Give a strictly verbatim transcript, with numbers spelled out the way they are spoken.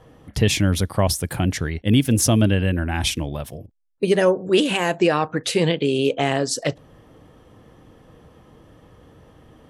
practitioners across the country and even some at an international level? You know, we have the opportunity as a